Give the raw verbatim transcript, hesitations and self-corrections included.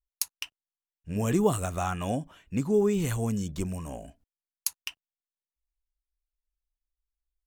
Mweri wa gathano niguo wi heho nyingi muno.